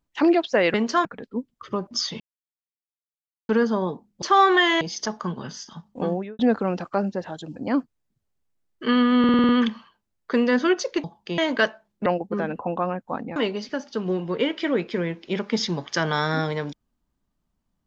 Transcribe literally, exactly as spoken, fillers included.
삼겹살 이런 괜찮아. 그래도. 그렇지. 그래서 처음에 시작한 거였어. 응. 어, 요즘에 그러면 닭가슴살 자주 먹냐? 음, 근데 솔직히 먹게. 그러니까 그런 것보다는 건강할 거 아니야. 얘기 시켰을 때 뭐, 뭐 일 킬로그램, 이 킬로그램 이렇게씩 먹잖아. 그냥